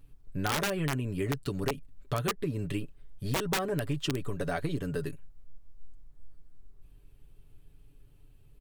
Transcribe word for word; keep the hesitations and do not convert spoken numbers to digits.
நாராயணனின் எழுத்து முறை பகட்டு இன்றி இயல்பான நகைச்சுவை கொண்டதாக இருந்தது.